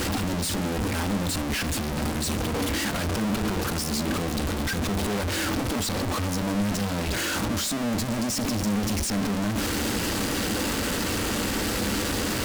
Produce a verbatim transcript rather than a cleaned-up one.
Támogatná svojou reálnou zamýšľateľ na horizontovať. Aj tento podcast vznikol vďaka našej podpore, o tom sa uchádzame naďalej. Už sú deväťdesiatdeväť centov na